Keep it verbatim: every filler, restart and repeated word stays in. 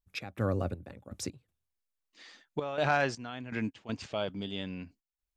Chapter eleven bankruptcy? Well, it has nine hundred twenty-five million